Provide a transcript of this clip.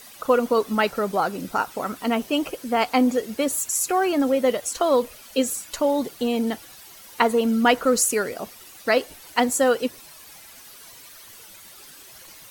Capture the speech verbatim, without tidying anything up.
quote-unquote microblogging platform. And I think that, and this story in the way that it's told is told in as a micro serial, right? And so if